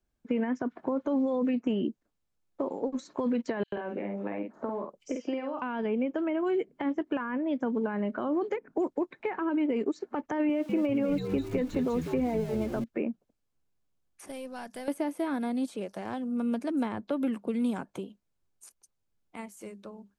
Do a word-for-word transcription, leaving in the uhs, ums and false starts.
थी ना सबको, तो वो भी थी, तो उसको भी चला गया इनवाइट, तो इसलिए वो आ गई। नहीं तो मेरे को ऐसे प्लान नहीं था बुलाने का, और वो देख उ, उठ के आ भी गई। उसे पता भी है कि मेरी और उसकी इतनी अच्छी दोस्ती है ही नहीं तब भी। सही बात है, वैसे ऐसे आना नहीं चाहिए था यार, म- मतलब मैं तो बिल्कुल नहीं आती ऐसे तो।